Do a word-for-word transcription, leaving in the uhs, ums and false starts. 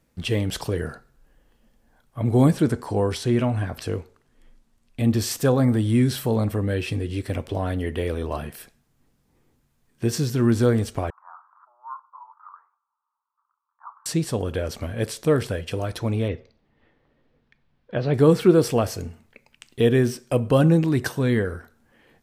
James Clear. I'm going through the course so you don't have to, and distilling the useful information that you can apply in your daily life. This is the Resilience Podcast. Cecil Ledesma. It's Thursday, July twenty-eighth. As I go through this lesson, it is abundantly clear